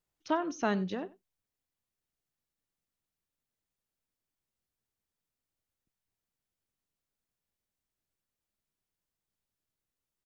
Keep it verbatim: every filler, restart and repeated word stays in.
Tutar mı sence?